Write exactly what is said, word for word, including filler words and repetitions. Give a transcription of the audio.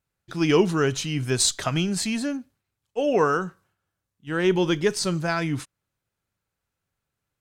overachieve this coming season, or you're able to get some value